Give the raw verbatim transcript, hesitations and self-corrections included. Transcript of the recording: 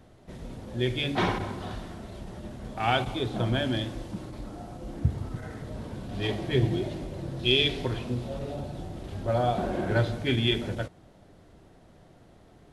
लेकिन आज के समय में देखते हुए एक प्रश्न बड़ा ग्रस्त के लिए खटक